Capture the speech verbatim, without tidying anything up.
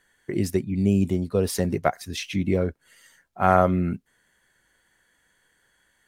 it is that you need, and you've got to send it back to the studio. Um,